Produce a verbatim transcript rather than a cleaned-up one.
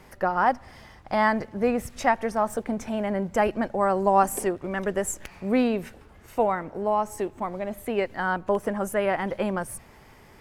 God. And these chapters also contain an indictment or a lawsuit. Remember this reeve form, lawsuit form. We're going to see it uh, both in Hosea and Amos.